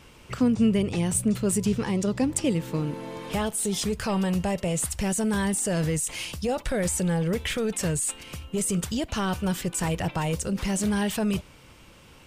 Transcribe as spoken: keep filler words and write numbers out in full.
Kunden den ersten positiven Eindruck am Telefon. Herzlich willkommen bei Best Personalservice, Your Personal Recruiters. Wir sind Ihr Partner für Zeitarbeit und Personalvermittlung.